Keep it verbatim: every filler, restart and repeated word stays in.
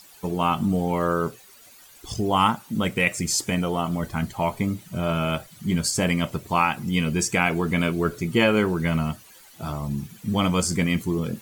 a lot more plot. Like they actually spend a lot more time talking, uh, you know, setting up the plot. You know, this guy, we're going to work together. We're going to, um, one of us is going to influence,